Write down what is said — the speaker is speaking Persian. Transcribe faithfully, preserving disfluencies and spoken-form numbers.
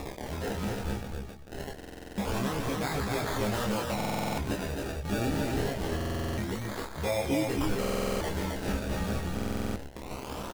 با او